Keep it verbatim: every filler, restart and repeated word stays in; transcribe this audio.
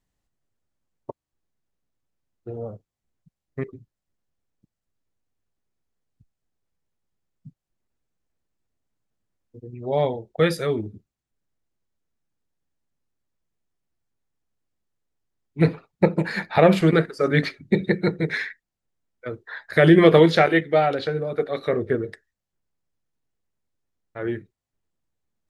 مم. واو، كويس قوي. حرامش منك يا صديقي. خليني ما اطولش عليك بقى علشان الوقت اتأخر وكده. حبيبي.